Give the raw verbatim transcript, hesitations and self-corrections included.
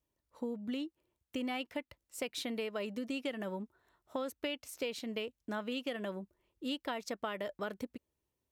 ഹൂബ്ലി, തിനൈഘട്ട് സെക്ഷന്റെ വൈദ്യുതീകരണവും ഹോസ്പേട്ട് സ്റ്റേഷന്റെ നവീകരണവും ഈ കാഴ്ചപ്പാട് വർദ്ധിപ്പിക്കുന്നു.